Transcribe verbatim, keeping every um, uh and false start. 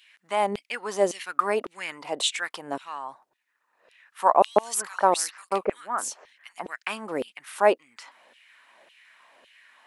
Then it was as if a great wind had struck in the hall. For all the scholars spoke at once, and were angry and frightened.